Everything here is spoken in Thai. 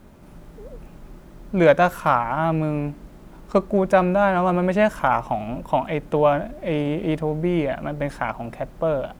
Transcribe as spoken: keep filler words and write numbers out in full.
เหลือแต่ขามึงคือกูจำได้นะว่ามันไม่ใช่ขาของของไอตัวไอไอโทบี้อ่ะมันเป็นขาของแคปเปอร์อ่ะ